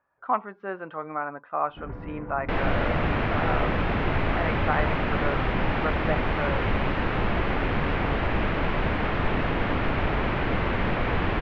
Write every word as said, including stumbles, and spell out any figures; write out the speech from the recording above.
conferences and talking about in the classroom seemed like a, um, an exciting sort of reflective